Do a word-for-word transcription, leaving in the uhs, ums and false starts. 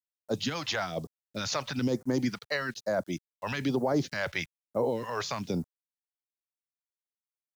a Joe job, uh, something to make maybe the parents happy or maybe the wife happy or, or something.